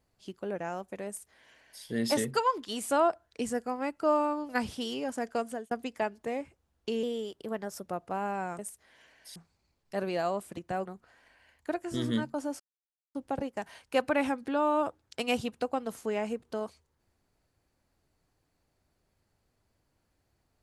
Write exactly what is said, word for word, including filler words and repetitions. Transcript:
ají colorado, pero es, Sí, es sí. como un guiso y se come con ají, o sea, con salsa picante. Y, y bueno, su papa es hervida o frita, ¿no? Creo que eso es una Ujú. cosa su- súper rica. Que por ejemplo, en Egipto, cuando fui a Egipto,